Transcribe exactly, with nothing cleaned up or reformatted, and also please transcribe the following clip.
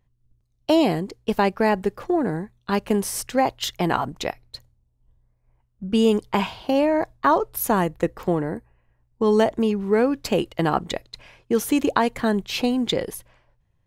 And if I grab the corner, I can stretch an object. Being a hair outside the corner will let me rotate an object. You'll see the icon changes.